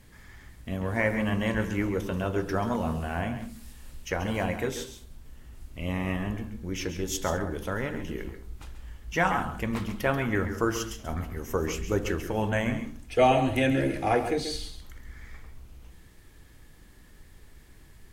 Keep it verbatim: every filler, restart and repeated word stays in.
And we're having an interview with another drum alumni, Johnny Ickes, and we should get started with our interview. John, can you tell me your first, um, your first, but your full name? John Henry Ickes.